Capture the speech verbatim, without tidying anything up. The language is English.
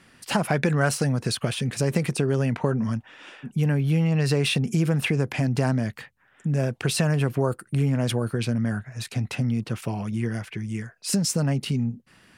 It's tough. I've been wrestling with this question because I think it's a really important one. You know, unionization, even through the pandemic, the percentage of work unionized workers in America has continued to fall year after year since the nineteen